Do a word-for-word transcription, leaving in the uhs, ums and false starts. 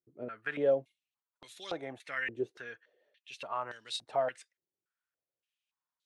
uh, video before the game started, just to just to honor Mister Tarts.